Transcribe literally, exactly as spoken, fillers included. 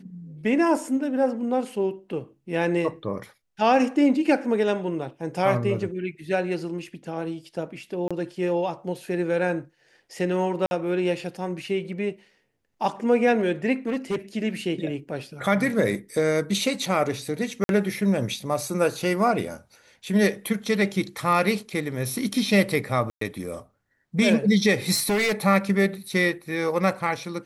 Beni aslında biraz bunlar soğuttu. Çok Yani doğru. tarih deyince ilk aklıma gelen bunlar. Yani tarih deyince Anladım. böyle güzel yazılmış bir tarihi kitap, işte oradaki o atmosferi veren, seni orada böyle yaşatan bir şey gibi aklıma gelmiyor. Direkt böyle tepkili bir şey Ya, geliyor ilk başta Kadir aklıma. Bey, e, bir şey çağrıştırdı. Hiç böyle düşünmemiştim. Aslında şey var ya, şimdi Türkçedeki tarih kelimesi iki şeye tekabül ediyor. Bir Evet. İngilizce history'ye takip ed şey, e, ona karşılık